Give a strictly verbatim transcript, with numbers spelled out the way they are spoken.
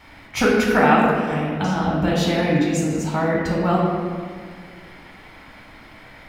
church crowd, right. uh, but sharing Jesus' heart to well